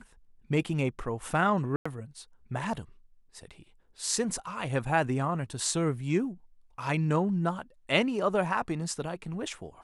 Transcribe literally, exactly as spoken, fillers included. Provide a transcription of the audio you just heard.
making a profound reverence. "Madam," said he, "since I have had the honor to serve you, I know not any other happiness that I can wish for."